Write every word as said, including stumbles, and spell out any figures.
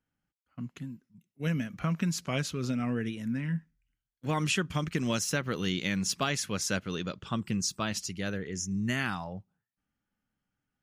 Pumpkin. Wait a minute. Pumpkin spice wasn't already in there? Well, I'm sure pumpkin was separately and spice was separately, but pumpkin spice together is now